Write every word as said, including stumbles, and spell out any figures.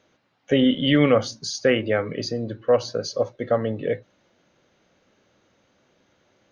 The Junost Stadium is in the process of becoming a